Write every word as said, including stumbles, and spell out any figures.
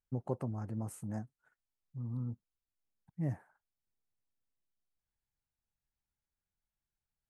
のこともありますね。うん、ええ、